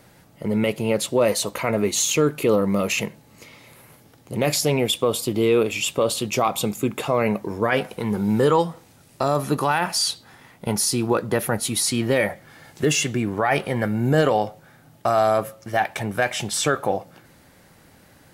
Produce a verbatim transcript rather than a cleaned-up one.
and then making its way, so kind of a circular motion. The next thing you're supposed to do is you're supposed to drop some food coloring right in the middle of the glass and see what difference you see there. This should be right in the middle of that convection circle.